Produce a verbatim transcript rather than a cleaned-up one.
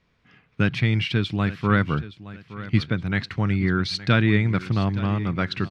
That changed his life forever. He spent the next twenty years studying the phenomenon of extraterrestrial